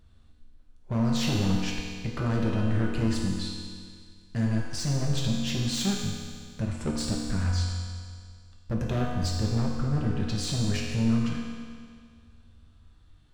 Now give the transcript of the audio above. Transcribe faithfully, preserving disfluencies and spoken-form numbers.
While as she watched, it glided under her casements, and at the same instant she was certain that a footstep passed, but the darkness did not permit her to distinguish any object.